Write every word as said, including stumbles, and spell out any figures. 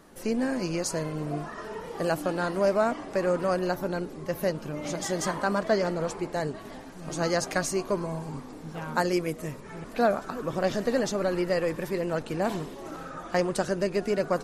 Y es en, en la zona nueva, pero no en la zona de centro. O sea, es en Santa Marta llegando al hospital. O sea, ya es casi como ya. Al límite. Claro, a lo mejor hay gente que le sobra el dinero y prefiere no alquilarlo. Hay mucha gente que tiene cuatro